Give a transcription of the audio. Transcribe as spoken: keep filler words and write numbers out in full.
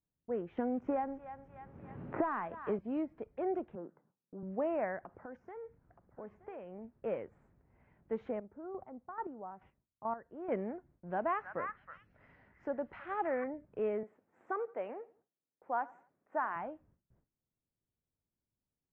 卫生间. 在 is used to indicate where a person or thing is. The shampoo and body wash are in the bathroom. So the pattern is something plus 在